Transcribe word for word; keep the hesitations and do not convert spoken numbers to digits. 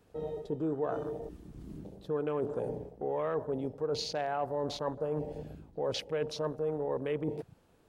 To do what? To anoint them. Or when you put a salve on something, or spread something, or maybe